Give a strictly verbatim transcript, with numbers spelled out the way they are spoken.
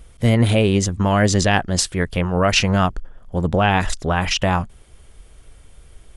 Thin haze of Mars's atmosphere came rushing up while the blast lashed out.